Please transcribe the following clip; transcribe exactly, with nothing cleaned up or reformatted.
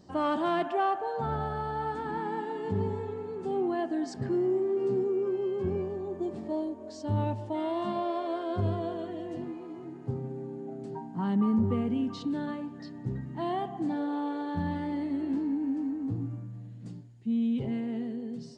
Thought I'd drop a line, the weather's cool, the folks are fine. I'm in bed each night at nine. P S